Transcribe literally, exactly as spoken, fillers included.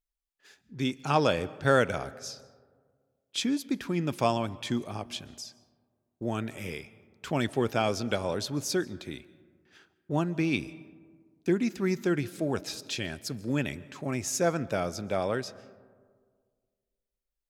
The Ale paradox. Choose between the following two options. one A, twenty-four thousand dollars with certainty. one B, thirty-three thirty-fourths chance of winning twenty-seven thousand dollars